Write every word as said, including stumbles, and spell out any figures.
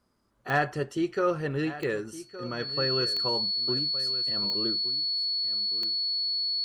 Add Tatico Henriquez in my playlist called Bleeps and Bloops.